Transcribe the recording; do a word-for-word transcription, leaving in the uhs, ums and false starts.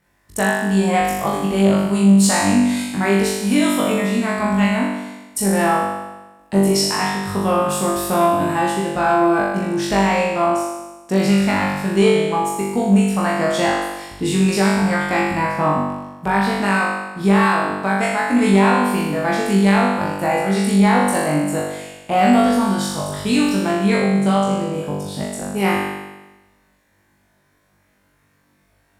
die je hebt, alle ideeën over hoe je moet zijn. En waar je dus heel veel energie naar kan brengen. Terwijl het is eigenlijk gewoon een soort van een huis willen bouwen in de woestijn. Want er zit geen eigen fundering, want dit komt niet vanuit jouzelf. Dus je moet zelf heel erg kijken naar van, waar zit nou jou? Waar, waar kunnen we jou vinden? Waar zitten jouw kwaliteiten? Waar zitten jouw talenten? En wat is dan de strategie of de manier om dat in de wereld te zetten? Ja.